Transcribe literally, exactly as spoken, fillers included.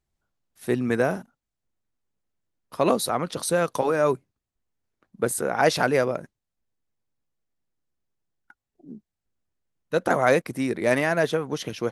الفيلم ده خلاص عمل شخصية قوية أوي، بس عايش عليها بقى. تتعب حاجات كتير يعني. أنا شايف بوشكاش